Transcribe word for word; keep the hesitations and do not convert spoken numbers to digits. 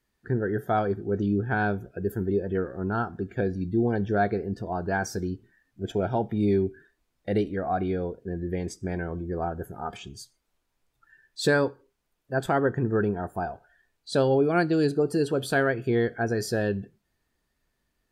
convert your file if, whether you have a different video editor or not, because you do want to drag it into Audacity, which will help you edit your audio in an advanced manner. It'll give you a lot of different options. So that's why we're converting our file. So what we want to do is go to this website right here. As I said,